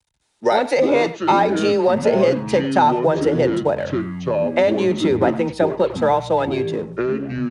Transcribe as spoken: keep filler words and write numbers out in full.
Right. Once it hit I G, once it hit TikTok, once it hit Twitter. And YouTube. I think some clips are also on YouTube.